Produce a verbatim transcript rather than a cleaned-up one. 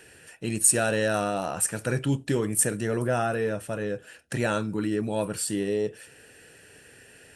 e iniziare a, a scartare tutti o iniziare a dialogare, a fare triangoli e muoversi